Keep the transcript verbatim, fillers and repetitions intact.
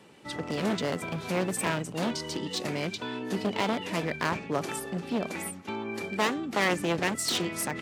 with the images and hear the sounds linked to each image, you can edit how your app looks and feels. Then there is the Events Sheet section